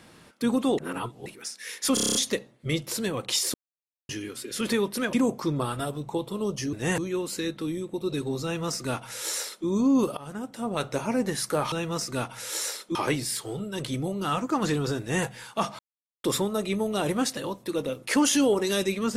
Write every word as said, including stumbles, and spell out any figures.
ということを学んでいきます。そして三つ目は基礎の重要性。そして四つ目は広く学ぶことの重要性ということでございますが、うー、あなたは誰ですかございますが、はい、そんな疑問があるかもしれませんね。あ、とそんな疑問がありましたよっていう方、挙手をお願いできます